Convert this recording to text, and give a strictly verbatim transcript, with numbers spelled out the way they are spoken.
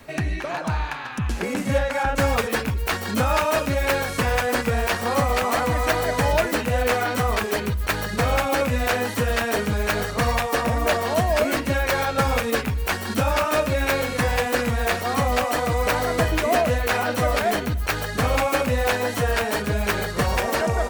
Y llega Nori, Nori es el mejor. Y llega Nori, Nori es el mejor. Y llega Nori, Nori es el mejor. Y llega Nori, Nori es el mejor.